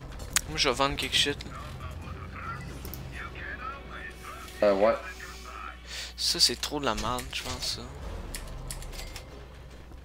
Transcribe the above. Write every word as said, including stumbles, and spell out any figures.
Moi je vais vendre quelque shit là. Euh ouais. Ça c'est trop de la merde je pense ça.